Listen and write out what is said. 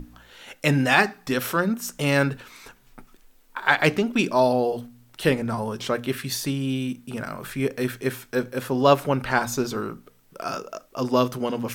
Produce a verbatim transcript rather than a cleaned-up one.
And that difference, and I, I think we all can acknowledge, like if you see, you know, if you if if if, if a loved one passes or a, a loved one of a